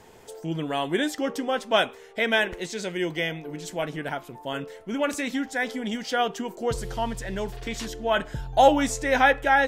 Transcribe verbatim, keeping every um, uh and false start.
fooling around. We didn't score too much, but hey man, it's just a video game. We just wanted here to have some fun. Really want to say a huge thank you and huge shout out to, of course, the comments and notification squad. Always stay hyped, guys.